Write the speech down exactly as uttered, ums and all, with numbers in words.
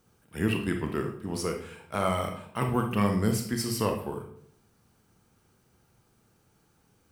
Here's what people do. People say, uh, I worked on this piece of software.